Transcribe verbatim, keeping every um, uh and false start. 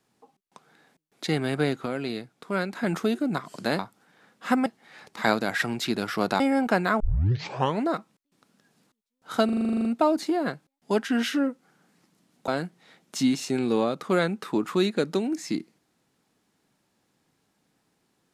这枚贝壳里突然探出一个脑袋，还没，他有点生气地说道：“没人敢拿我床呢。”很抱歉，我只是……完，鸡心螺突然吐出一个东西。